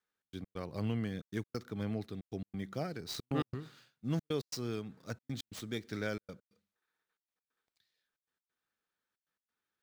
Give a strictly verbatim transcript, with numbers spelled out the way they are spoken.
general, anume, eu cred că mai mult în comunicare, să nu, uh-huh. nu vreau să atingem subiectele alea